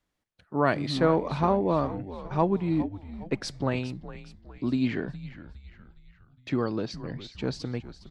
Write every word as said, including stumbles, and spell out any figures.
Right. So how um how would you explain leisure to our listeners just to make